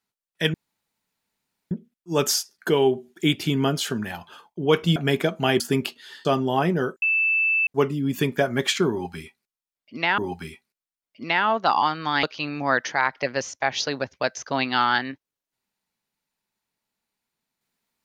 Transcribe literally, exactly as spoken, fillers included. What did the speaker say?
And let's go eighteen months from now. What do you make up my think online, or what do you think that mixture will be? Now will be. Now the online looking more attractive, especially with what's going on